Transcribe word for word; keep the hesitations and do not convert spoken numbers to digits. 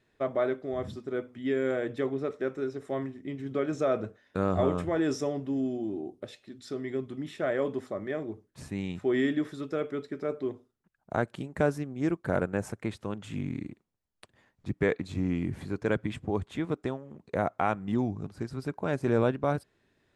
trabalha com a fisioterapia de alguns atletas de forma individualizada. A Aham. última lesão do, acho que, se eu não me engano, do Michael do Flamengo, Sim. foi ele o fisioterapeuta que tratou. Aqui em Casimiro, cara, nessa questão de, de, pe- de fisioterapia esportiva, tem um, a, a Mil, eu não sei se você conhece, ele é lá de Barra.